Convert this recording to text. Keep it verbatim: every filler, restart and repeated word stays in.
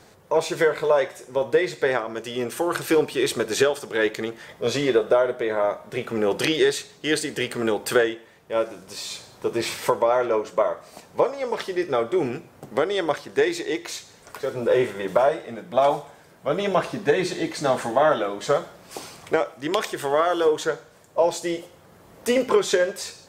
Als je vergelijkt wat deze pH met die in het vorige filmpje is met dezelfde berekening, dan zie je dat daar de pH drie komma nul drie is. Hier is die drie komma nul twee. Ja, dat is, dat is verwaarloosbaar. Wanneer mag je dit nou doen? Wanneer mag je deze x, ik zet hem er even weer bij in het blauw. Wanneer mag je deze x nou verwaarlozen? Nou, die mag je verwaarlozen als die tien procent